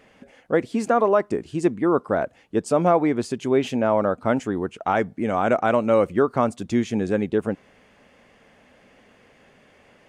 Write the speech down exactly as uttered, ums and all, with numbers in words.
Right? He's not elected. He's a bureaucrat. Yet somehow we have a situation now in our country, which I, you know, I don't, I don't know if your constitution is any different.